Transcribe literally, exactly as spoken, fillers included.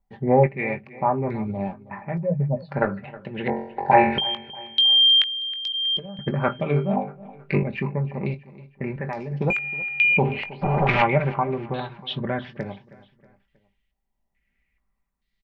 جاي تتعلم حاجة تبقى تشتغل فيها، أنت مش جاي تتعلم كده في الآخر خالص بقى، تبقى تشوف أنت إيه اللي أنت اتعلمته ده، تخش فترة معينة تتعلم بقى شغلانة تشتغل.